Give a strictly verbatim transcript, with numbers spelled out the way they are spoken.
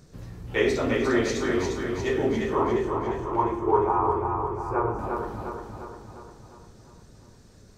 Based on the previous two, it will be twenty-four hours, seven, seven, seven.